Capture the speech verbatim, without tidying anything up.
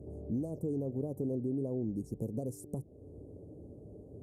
Nato e inaugurato nel duemilaundici per dare spazio